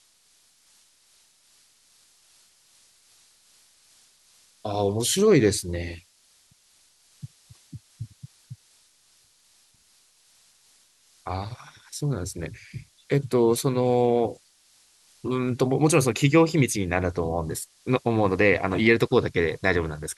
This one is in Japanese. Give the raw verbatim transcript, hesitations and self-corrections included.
ああ、面白いですね。ああ、そうなんですね。えっと、その、うーんと、ももちろんその企業秘密になると思うんですの思うので、あの、言えるところだけで大丈夫なんです